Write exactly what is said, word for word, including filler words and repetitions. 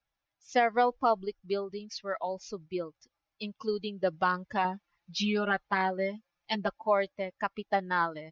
Several public buildings were also built, including the Banca Giurratale and the Corte Capitanale.